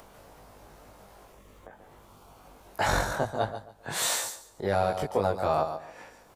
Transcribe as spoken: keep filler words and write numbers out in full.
いやー結構なんか